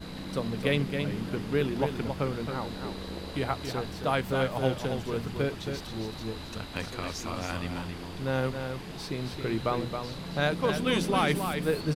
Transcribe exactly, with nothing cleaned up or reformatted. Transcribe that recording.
on the game game you could really lock an opponent out. You had to divert a whole turn's worth of purchase towards it. Don't play cards like that anymore. No, it seems pretty balanced. Uh, of course, lose life.